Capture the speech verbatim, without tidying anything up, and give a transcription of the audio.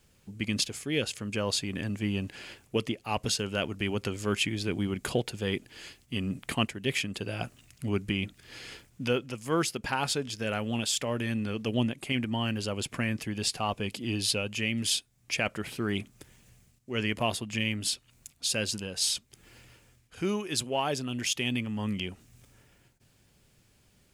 begins to free us from jealousy and envy, and what the opposite of that would be, what the virtues that we would cultivate in contradiction to that would be. The the verse, the passage that I want to start in, the, the one that came to mind as I was praying through this topic is uh, James chapter three, where the Apostle James says this: "Who is wise and understanding among you?